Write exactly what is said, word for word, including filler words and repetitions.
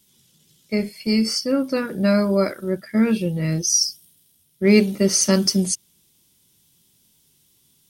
If you still don't know what recursion is, read this sentence.